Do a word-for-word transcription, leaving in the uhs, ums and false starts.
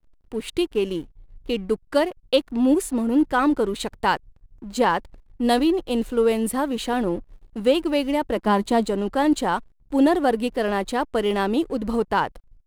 पुष्टी केली की डुक्कर एक मूस म्हणून काम करू शकतात, ज्यात नवीन इन्फ्लुएंझा विषाणू वेगवेगळ्या प्रकारच्या जनुकांच्या पुनर्वर्गीकरणाच्या परिणामी उद्भवतात.